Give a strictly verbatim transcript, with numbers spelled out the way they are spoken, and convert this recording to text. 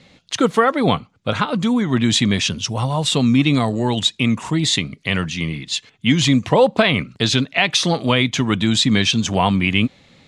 It's good for everyone. But how do we reduce emissions while also meeting our world's increasing energy needs? Using propane is an excellent way to reduce emissions while meeting